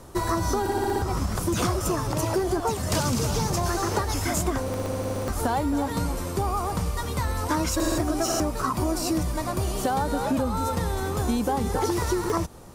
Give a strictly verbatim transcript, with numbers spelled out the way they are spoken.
サードクローンディバイド。